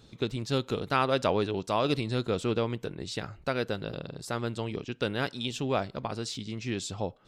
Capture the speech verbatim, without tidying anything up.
一个停车格，大家都在找位置，我找到一个停车格，所以我在外面等了一下，大概等了三分钟有，就等人家移出来要把车骑进去的时候，